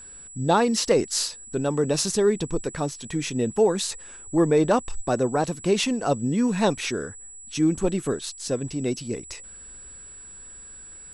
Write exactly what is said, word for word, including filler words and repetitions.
Nine states, the number necessary to put the Constitution in force, were made up by the ratification of New Hampshire, June twenty-first, seventeen eighty-eight.